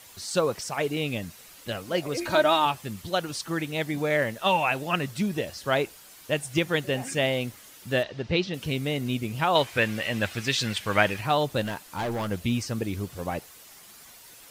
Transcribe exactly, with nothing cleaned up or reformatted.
was so exciting, and the leg was cut off and blood was squirting everywhere, and oh, I want to do this, right? That's different than saying the the patient came in needing help, and, and the physicians provided help, and I, I want to be somebody who provides.